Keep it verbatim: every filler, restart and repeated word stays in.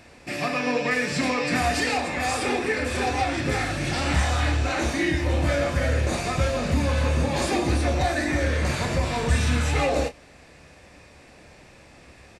I'm a little brain so tired. Yo, so get somebody back. I like people with a bit. I never grew up for poor, so with somebody in. I'm from a region store.